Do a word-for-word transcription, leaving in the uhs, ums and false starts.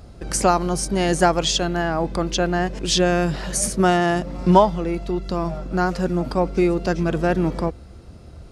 Slávnostne završené a ukončené, že sme mohli túto nádhernú kópiu, takmer vernú kópiu